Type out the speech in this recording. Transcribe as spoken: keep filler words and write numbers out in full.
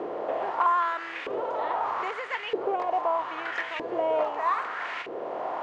Um, this is an incredible, beautiful place.